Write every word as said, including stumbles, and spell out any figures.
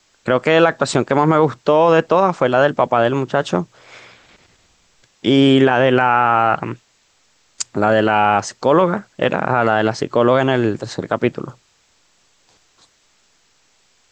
Creo que la actuación que más me gustó de todas fue la del papá del muchacho y la de la, la de la psicóloga, era la de la psicóloga en el tercer capítulo.